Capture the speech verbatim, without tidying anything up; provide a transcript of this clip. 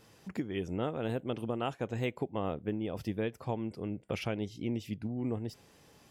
gewesen, ne? Weil dann hätte man drüber nachgedacht, hey, guck mal, wenn die auf die Welt kommt und wahrscheinlich ähnlich wie du noch nicht